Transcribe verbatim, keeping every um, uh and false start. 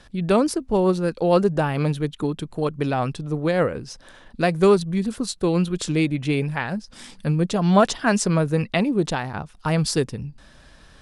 You don't suppose that all the diamonds which go to court belong to the wearers, like those beautiful stones which Lady Jane has, and which are much handsomer than any which I have, I am certain.